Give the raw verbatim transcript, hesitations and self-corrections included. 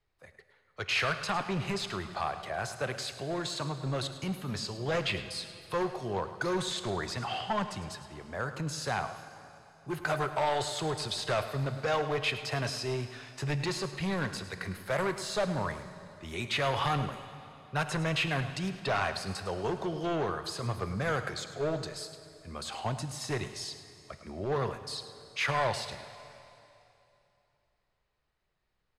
A chart-topping history podcast that explores some of the most infamous legends, folklore, ghost stories, and hauntings of the American South. We've covered all sorts of stuff from the Bell Witch of Tennessee to the disappearance of the Confederate submarine, the H L Hunley, not to mention our deep dives into the local lore of some of America's oldest and most haunted cities, like New Orleans, Charleston,